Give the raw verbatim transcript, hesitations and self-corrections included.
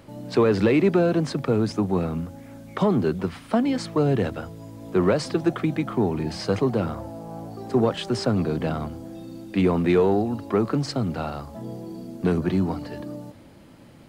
So as Ladybird and Suppose the Worm pondered the funniest word ever, the rest of the creepy crawlies settled down to watch the sun go down beyond the old broken sundial nobody wanted.